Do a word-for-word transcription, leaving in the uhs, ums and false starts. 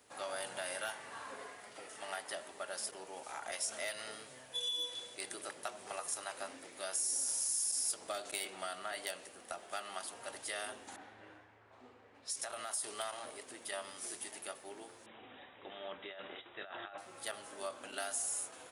Pegawai daerah mengajak kepada seluruh A S N itu tetap melaksanakan tugas sebagaimana yang ditetapkan masuk kerja secara nasional, itu jam tujuh tiga puluh, kemudian istirahat jam dua belas